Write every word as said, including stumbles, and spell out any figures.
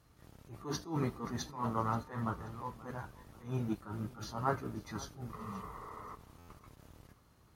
I costumi corrispondono al tema dell'opera e indicano il personaggio di ciascun regno.